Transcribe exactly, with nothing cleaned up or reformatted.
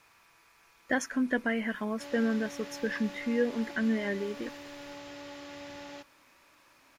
Das kommt dabei heraus, wenn man das so zwischen Tür und Angel erledigt.